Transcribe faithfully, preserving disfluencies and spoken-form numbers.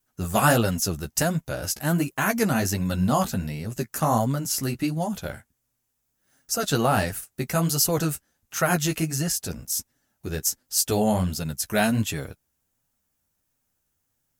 the violence of the tempest, and the agonizing monotony of the calm and sleepy water. Such a life becomes a sort of tragic existence, with its storms and its grandeur.